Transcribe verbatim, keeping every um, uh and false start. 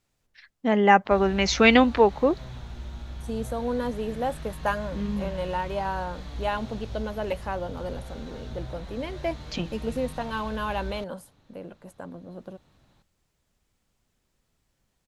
Galápagos me suena un poco. Sí, son unas islas que están Mm, en el área ya un poquito más alejado, ¿no? de la zona del, del continente. sí. Inclusive están a una hora menos de lo que estamos nosotros.